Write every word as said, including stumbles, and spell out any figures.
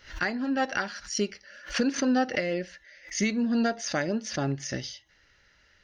einhundertachtzig, fünfhundertelf, siebenhundertzweiundzwanzig.